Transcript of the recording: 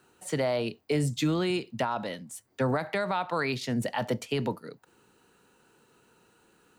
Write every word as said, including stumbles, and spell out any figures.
Today is Julie Dobbins, Director of Operations at the Table Group.